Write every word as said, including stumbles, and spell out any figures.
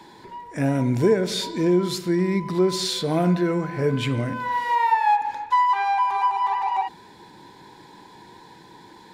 And this is the glissando head joint.